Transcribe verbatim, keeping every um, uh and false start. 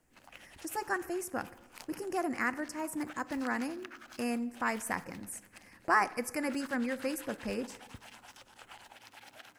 Just like on Facebook, we can get an advertisement up and running in five seconds, but it's going to be from your Facebook page.